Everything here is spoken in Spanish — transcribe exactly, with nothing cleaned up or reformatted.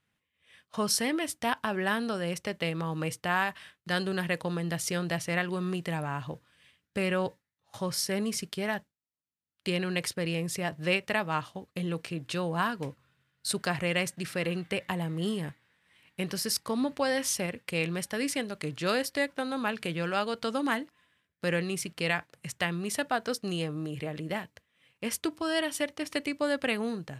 José me está hablando de este tema o me está dando una recomendación de hacer algo en mi trabajo, pero José ni siquiera tiene una experiencia de trabajo en lo que yo hago. Su carrera es diferente a la mía. Entonces, ¿cómo puede ser que él me está diciendo que yo estoy actuando mal, que yo lo hago todo mal, pero él ni siquiera está en mis zapatos ni en mi realidad? Es tu poder hacerte este tipo de preguntas.